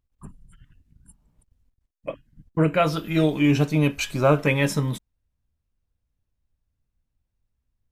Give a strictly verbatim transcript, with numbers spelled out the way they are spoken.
Por acaso, eu, eu já tinha pesquisado, tenho essa noção